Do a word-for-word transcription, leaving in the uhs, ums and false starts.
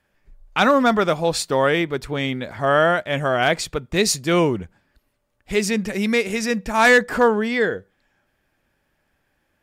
I don't remember the whole story between her and her ex, but this dude, his ent- he made his entire career